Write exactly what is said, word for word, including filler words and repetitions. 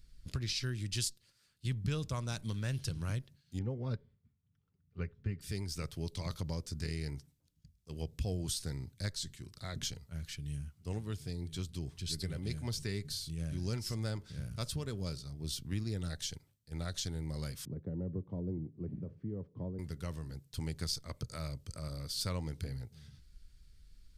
I'm pretty sure you just, you built on that momentum, right? You know what? Like big things that we'll talk about today and we'll post and execute. Action. Action, yeah. Don't overthink, just do. Just You're going to make yeah. mistakes. Yeah. You learn from them. Yeah. That's what it was. I was really in action. in action in my life. Like I remember calling, like the fear of calling the government to make us a, a, a settlement payment.